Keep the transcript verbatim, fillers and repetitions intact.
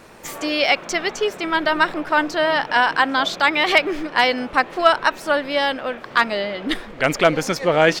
Die Activities, die man da machen konnte, äh, an einer Stange hängen, einen Parcours absolvieren und angeln. Ganz klar im Businessbereich.